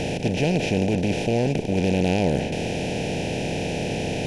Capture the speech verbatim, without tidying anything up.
The junction would be formed within an hour.